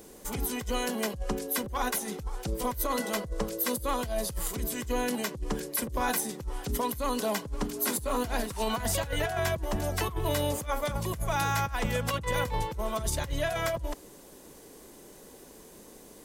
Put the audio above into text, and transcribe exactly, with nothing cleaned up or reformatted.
Free to join me to party from sundown to sunrise. Free to join me to party from sundown to sunrise. Oh my shaya, mumu kumu, fafa kufa, aye moja. Oh my shaya.